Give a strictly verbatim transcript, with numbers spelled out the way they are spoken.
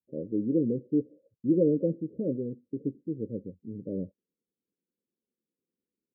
呃，就一个人吃，一个人光吃菜就能吃出七十块钱，明白了？